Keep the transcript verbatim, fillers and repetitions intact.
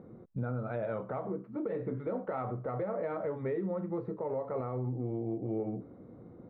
Não, não, é, é o cabo, tudo bem, tudo é um cabo. O cabo é, é- é o meio onde você coloca lá o, o,